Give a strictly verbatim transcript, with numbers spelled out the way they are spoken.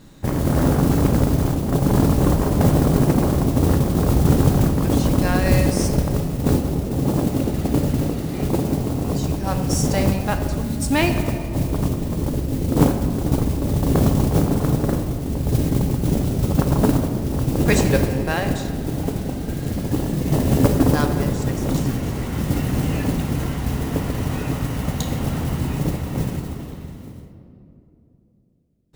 She goes. She comes steaming back towards me. Pretty looking boat. Now I'm going to fix it.